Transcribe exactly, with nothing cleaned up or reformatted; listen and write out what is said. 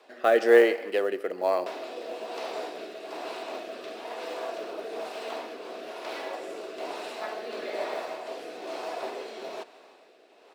hydrate, and get ready for tomorrow.